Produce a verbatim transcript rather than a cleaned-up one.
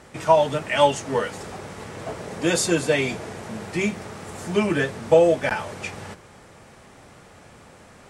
called an Ellsworth. This is a deep fluted bowl gouge.